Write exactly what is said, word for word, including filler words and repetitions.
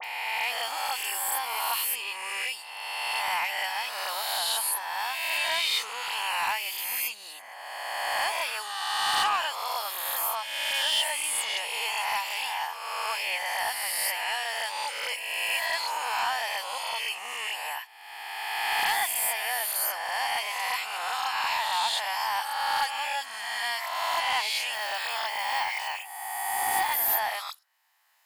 عشرين دقيقة لا أكثر. سأل السائق